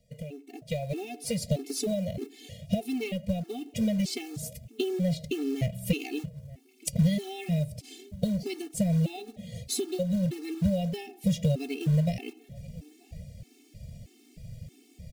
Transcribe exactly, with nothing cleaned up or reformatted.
Jag tänkte att jag vill ha ett syskon till sonen. Har funderat på abort, men det känns innerst inne fel. Vi har haft oskyddat samlag, så då borde väl båda förstå vad det innebär.